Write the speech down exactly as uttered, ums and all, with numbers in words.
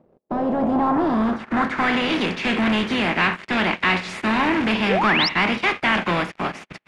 آیرودینامیک مطالعه چگونگی رفتار اجسام به هنگام حرکت در گاز هاست.